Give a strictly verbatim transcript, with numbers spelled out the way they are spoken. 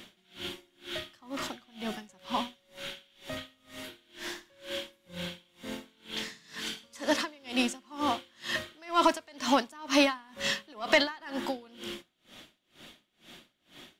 เขาคือคนคนเดียวกันจ้ะพ่อฉันจะทำยังไงดีจ้ะพ่อไม่ว่าเขาจะเป็นโถนเจ้าพญาหรือว่าเป็นราชอังกูล